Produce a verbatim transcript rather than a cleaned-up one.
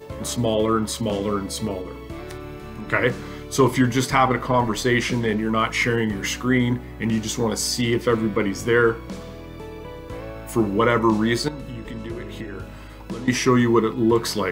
smaller and smaller and smaller. Okay, so if you're just having a conversation and you're not sharing your screen and you just want to see if everybody's there for whatever reason, you can do it here. Let me show you what it looks like.